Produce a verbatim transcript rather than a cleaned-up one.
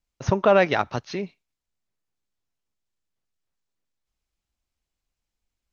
손가락이 아팠지?